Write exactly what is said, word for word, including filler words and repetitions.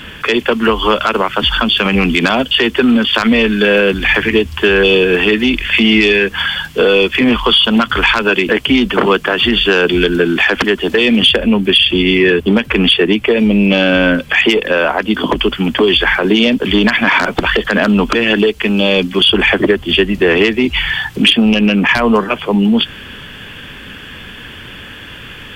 كي تبلغ أربعة فاصلة خمسة مليون دينار. سيتم استعمال الحافلات هذه في فيما يخص النقل الحضري. أكيد هو تعزيز الحافلات هذه من شأنه باش يمكن الشركة من إحياء عديد الخطوط المتواجدة حاليا اللي نحن في الحقيقة نأمنوا بها، لكن بوصول الحافلات الجديدة هذه باش نحاولوا نرفعوا من